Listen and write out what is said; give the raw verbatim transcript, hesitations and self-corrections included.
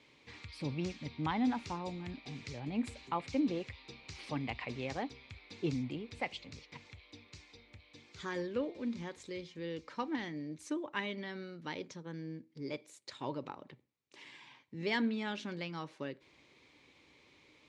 sowie mit meinen Erfahrungen und Learnings auf dem Weg von der Karriere in die Selbstständigkeit. Hallo und herzlich willkommen zu einem weiteren Let's Talk About. Wer mir schon länger folgt,